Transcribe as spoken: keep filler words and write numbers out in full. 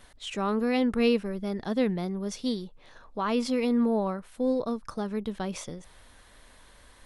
Stronger and braver than other men was he, wiser and more full of clever devices.